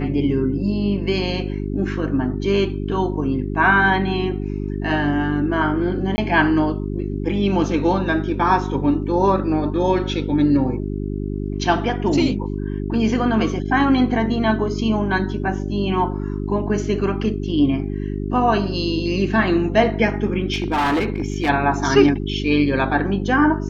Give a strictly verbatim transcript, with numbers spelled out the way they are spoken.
delle olive, un formaggetto con il pane, eh, ma non è che hanno primo, secondo, antipasto, contorno, dolce come noi. C'è un piatto sì. unico. Quindi secondo me se fai un'entratina così, un antipastino con queste crocchettine, poi gli fai un bel piatto principale, che sia la lasagna sì. che scegli o la parmigiana,